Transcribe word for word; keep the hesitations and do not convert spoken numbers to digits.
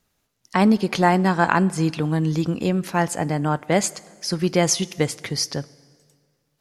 Einige kleinere Ansiedlungen liegen ebenfalls an der Nordwest- sowie der Südwestküste.